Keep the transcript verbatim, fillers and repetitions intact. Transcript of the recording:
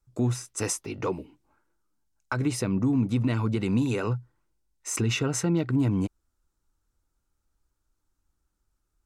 kus cesty domů. A když jsem dům divného dědy míjel, slyšel jsem, jak mě mě